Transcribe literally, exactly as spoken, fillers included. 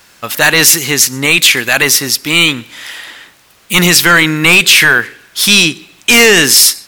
If that is his nature, that is his being. In his very nature, he is